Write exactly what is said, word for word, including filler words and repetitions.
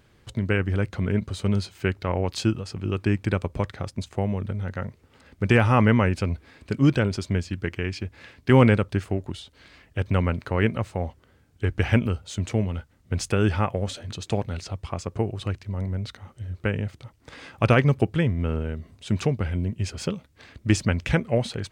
bag, vi er heller ikke kommet ind på sundhedseffekter over tid og så videre. Det er ikke det, der var podcastens formål den her gang. Men det, jeg har med mig i sådan, den uddannelsesmæssige bagage, det var netop det fokus, at når man går ind og får øh, behandlet symptomerne, men stadig har årsagen, så står den altså og presser på hos rigtig mange mennesker øh, bagefter. Og der er ikke noget problem med øh, symptombehandling i sig selv. Hvis man kan årsags